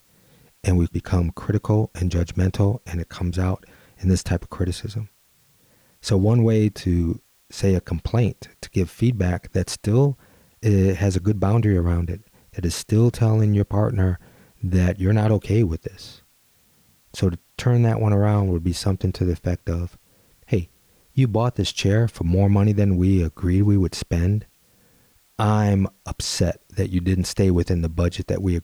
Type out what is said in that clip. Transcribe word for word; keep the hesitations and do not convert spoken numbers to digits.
and we become critical and judgmental, and it comes out in this type of criticism. So one way to say a complaint, to give feedback that still uh, has a good boundary around it, that is still telling your partner that you're not okay with this. So to turn that one around would be something to the effect of, hey, you bought this chair for more money than we agreed we would spend. I'm upset that you didn't stay within the budget that we